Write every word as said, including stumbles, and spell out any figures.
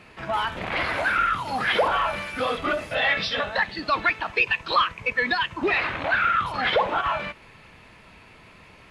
Clock. Wow! Wow! Goes perfection. Perfection's the right to beat the clock if you're not quick. Wow!